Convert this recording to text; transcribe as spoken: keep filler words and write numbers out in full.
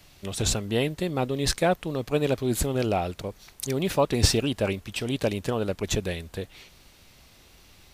Nello stesso ambiente, ma ad ogni scatto uno prende la posizione dell'altro e ogni foto è inserita, rimpicciolita all'interno della precedente.